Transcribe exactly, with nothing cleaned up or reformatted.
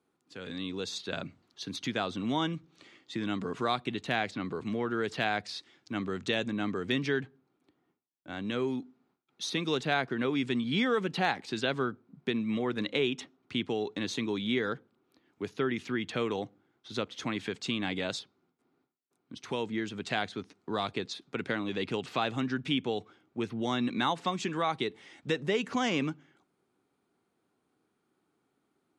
So then he lists uh, since two thousand one, see the number of rocket attacks, number of mortar attacks, the number of dead, the number of injured. Uh, no single attack or no even year of attacks has ever been more than eight people in a single year, with thirty-three total. This is up to twenty fifteen, I guess. It was twelve years of attacks with rockets, but apparently they killed five hundred people with one malfunctioned rocket that they claim